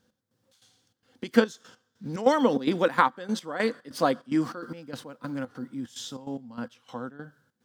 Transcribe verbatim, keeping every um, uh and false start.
Because normally what happens, right? It's like, you hurt me, guess what? I'm going to hurt you so much harder.